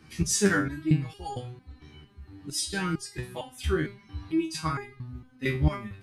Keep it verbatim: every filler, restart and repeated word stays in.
Consider mending the hole. The stones could fall through any time they wanted.